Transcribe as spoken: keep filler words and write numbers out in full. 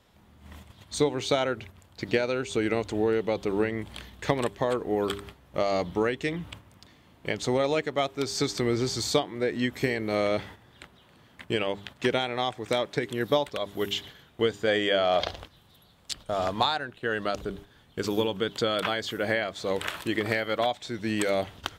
silver soldered together, so you don't have to worry about the ring coming apart or uh, breaking. And so what I like about this system is this is something that you can uh, you know, get on and off without taking your belt off, which with a uh, uh, modern carry method is a little bit uh, nicer to have. So you can have it off to the uh,